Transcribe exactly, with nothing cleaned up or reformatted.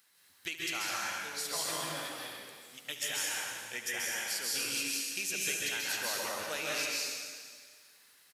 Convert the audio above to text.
Big time. Exactly. Exactly. So he's he's a big time star. He plays